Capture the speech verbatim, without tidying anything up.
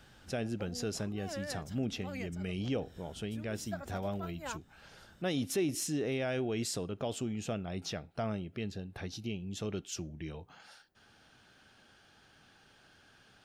在日本设 三 D 二 C 厂目前也没有哦，所以应该是以台湾为主。那以这一次 A I 为首的高速运算来讲，当然也变成台积电营收的主流。